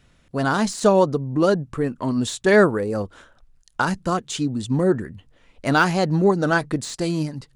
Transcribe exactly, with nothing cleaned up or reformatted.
When I saw the blood print on the stair rail, I thought she was murdered, and I had more than I could stand.